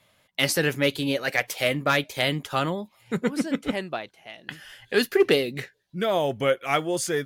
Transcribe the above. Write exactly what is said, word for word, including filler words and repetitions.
instead of making it like a ten by ten tunnel. It wasn't ten by ten. It was pretty big. No, but I will say